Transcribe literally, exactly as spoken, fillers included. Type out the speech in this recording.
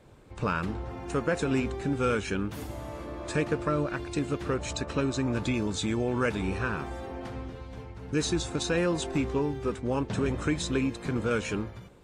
Plan for better lead conversion. Take a proactive approach to closing the deals you already have. This is for salespeople that want to increase lead conversion.